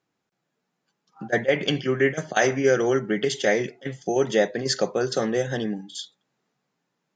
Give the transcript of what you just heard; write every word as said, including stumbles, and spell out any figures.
The dead included a five-year-old British child and four Japanese couples on their honeymoons.